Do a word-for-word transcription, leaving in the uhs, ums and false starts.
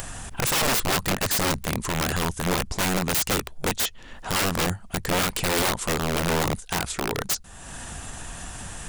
I found this walk an excellent thing for my health and my plan of escape, which, however, I could not carry out for another month afterwards.